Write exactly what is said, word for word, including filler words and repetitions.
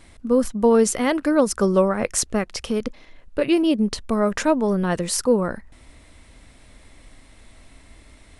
Both boys and girls galore, I expect, kid, but you needn't borrow trouble in either score.